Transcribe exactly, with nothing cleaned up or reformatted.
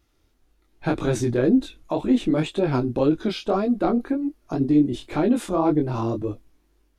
Herr Präsident, auch ich möchte Herrn Bolkestein danken, an den ich keine Fragen habe.